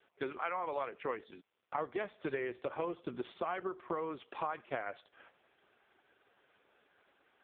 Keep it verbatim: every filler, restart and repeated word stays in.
because I don't have a lot of choices. Our guest today is the host of the Cyber Pros podcast.